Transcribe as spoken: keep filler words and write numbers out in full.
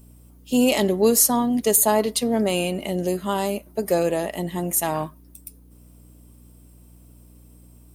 He and Wusong decided to remain in Luhai Pagoda in Hangzhou.